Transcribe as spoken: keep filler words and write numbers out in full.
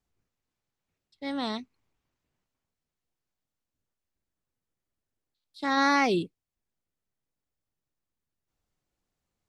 ใช่ไหมใช่